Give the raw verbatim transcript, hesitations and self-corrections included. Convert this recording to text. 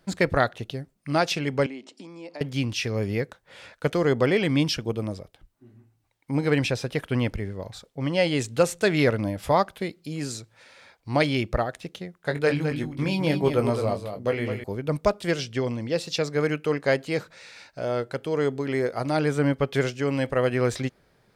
В медицинской практике начали болеть и не один человек, которые болели меньше года назад. Мы говорим сейчас о тех, кто не прививался. У меня есть достоверные факты из моей практики, когда, когда люди, люди менее года, года назад, назад болели ковидом, подтвержденным. Я сейчас говорю только о тех, которые были анализами подтвержденные, проводилось лечение.